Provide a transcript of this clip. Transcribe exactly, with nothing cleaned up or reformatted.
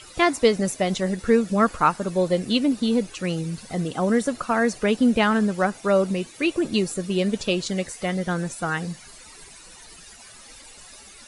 Dad's business venture had proved more profitable than even he had dreamed, and the owners of cars breaking down in the rough road made frequent use of the invitation extended on the sign.